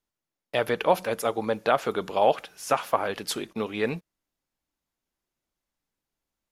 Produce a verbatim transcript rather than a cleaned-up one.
Er wird oft als Argument dafür gebraucht, Sachverhalte zu ignorieren.